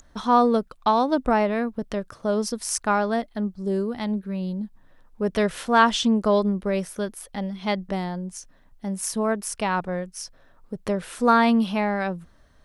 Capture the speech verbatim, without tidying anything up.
The hall looked all the brighter with their clothes of scarlet and blue and green, with their flashing golden bracelets and headbands and sword scabbards, with their flying hair of